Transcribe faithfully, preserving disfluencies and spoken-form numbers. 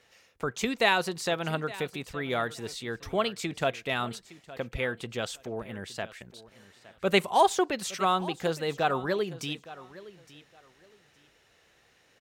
for two thousand seven hundred fifty-three yards this year, twenty-two touchdowns compared to just four interceptions. But they've also been strong because they've got a really deep